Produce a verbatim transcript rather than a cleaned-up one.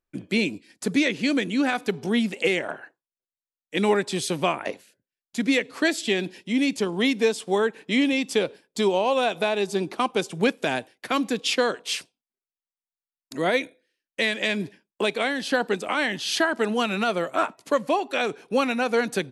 being. To be a human, you have to breathe air in order to survive. To be a Christian, you need to read this word. You need to do all that that is encompassed with that. Come to church, right? And, and like iron sharpens iron, sharpen one another up. Provoke one another into